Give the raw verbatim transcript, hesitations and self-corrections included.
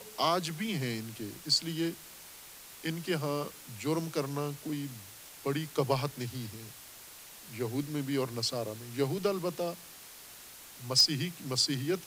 آج بھی ہیں ان کے، اس لیے ان کے ہاں جرم کرنا کوئی بڑی قباحت نہیں ہے، یہود میں بھی اور نصارہ میں۔ یہود البتہ مسیحی مسیحیت